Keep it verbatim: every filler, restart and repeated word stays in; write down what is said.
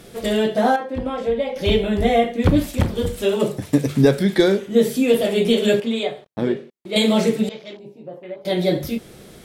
De tâtement je l'ai créé, n'est plus que le sucre dessous. Il n'y a plus que... Le sucre, ça veut dire le clair. Ah oui. Il n'avait mangé plus les crèmes dessus parce que la crème vient dessus.